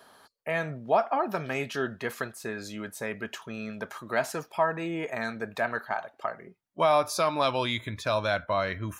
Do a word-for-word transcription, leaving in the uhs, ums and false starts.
And what are the major differences, you would say, between the Progressive Party and the Democratic Party? Well, at some level, you can tell that by who